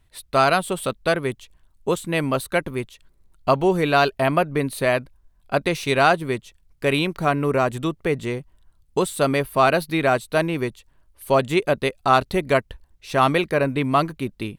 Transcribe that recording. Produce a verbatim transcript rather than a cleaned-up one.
ਸਤਾਰਾਂ ਸੌ ਸੱਤਰ ਵਿੱਚ ਉਸ ਨੇ ਮਸਕਟ ਵਿੱਚ ਅਬੂ ਹਿਲਾਲ ਅਹਿਮਦ ਬਿਨ ਸੈਦ ਅਤੇ ਸ਼ਿਰਾਜ਼ ਵਿੱਚ ਕਰੀਮ ਖਾਨ ਨੂੰ ਰਾਜਦੂਤ ਭੇਜੇ, ਉਸ ਸਮੇਂ ਫ਼ਾਰਸ ਦੀ ਰਾਜਧਾਨੀ ਵਿੱਚ ਫ਼ੌਜੀ ਅਤੇ ਆਰਥਿਕ ਗੱਠ ਸ਼ਾਮਿਲ ਕਰਨ ਦੀ ਮੰਗ ਕੀਤੀ।